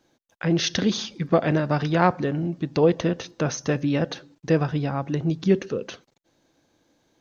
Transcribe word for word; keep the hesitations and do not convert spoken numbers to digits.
Ein Strich über einer Variablen bedeutet, dass der Wert der Variable negiert wird.